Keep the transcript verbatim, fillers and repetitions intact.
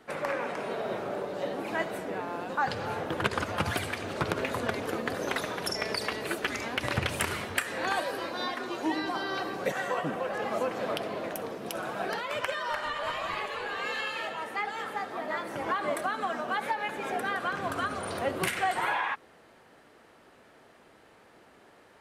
Vamos, vamos, lo vas a ver si se va, vamos, vamos.